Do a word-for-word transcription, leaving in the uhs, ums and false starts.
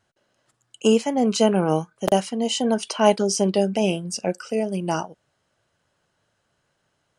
Even in general, the definition of titles and domains are clearly not one.